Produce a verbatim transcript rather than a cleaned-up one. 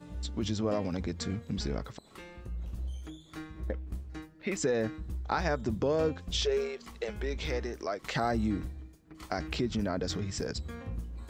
which is what I want to get to. Let me see if I can find it. He said, I have the bug, shaved, and big-headed like Caillou. I kid you not, that's what he says.